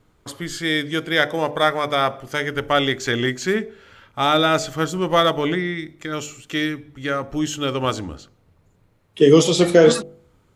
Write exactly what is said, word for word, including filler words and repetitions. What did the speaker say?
μας πεις δύο-τρία ακόμα πράγματα που θα έχετε πάλι εξελίξει, αλλά σε ευχαριστούμε πάρα πολύ και, και για που ήσουν εδώ μαζί μας. Και εγώ σας ευχαριστώ.